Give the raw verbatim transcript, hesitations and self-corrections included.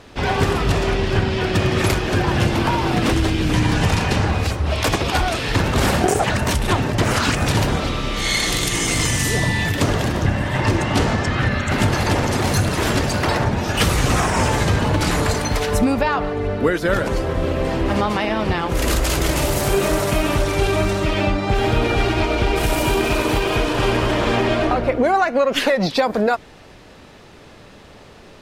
Let's move out. Where's Erin? I'm on my own now. Okay, we were like little kids jumping up.